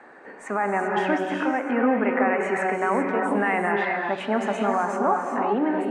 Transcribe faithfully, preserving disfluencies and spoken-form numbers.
С вами Анна Шустикова и рубрика о российской науке «Знай наше». Начнем с основы основ, а именно